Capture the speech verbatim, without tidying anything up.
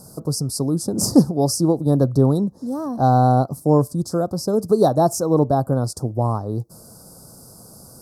up with some solutions. We'll see what we end up doing yeah. uh, for future episodes. But yeah, that's a little background as to why.